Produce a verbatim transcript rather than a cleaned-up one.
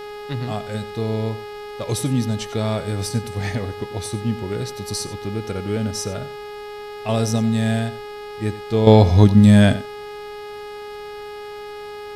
Mm-hmm. A je to, ta osobní značka je vlastně tvoje jako osobní pověst, to, co se o tebe traduje, nese. Ale za mě je to hodně